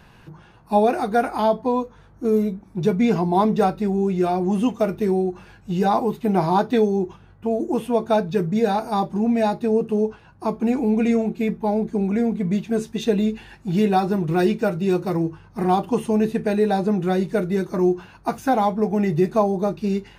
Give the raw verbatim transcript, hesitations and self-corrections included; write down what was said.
और अगर आप जब भी हमाम जाते हो या वुज़ू करते हो या उसके नहाते हो तो उस वक़्त जब भी आ, आप रूम में आते हो तो अपनी उंगलियों की पाँव की उंगलियों के बीच में स्पेशली ये लाजम ड्राई कर दिया करो। रात को सोने से पहले लाजम ड्राई कर दिया करो। अक्सर आप लोगों ने देखा होगा कि